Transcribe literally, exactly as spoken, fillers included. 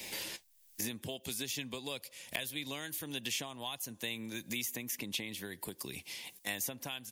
is in pole position. But look, as we learned from the Deshaun Watson thing, th- these things can change very quickly. And sometimes